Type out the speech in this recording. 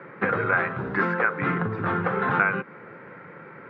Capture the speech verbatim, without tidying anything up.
Derde lijn Discabiet.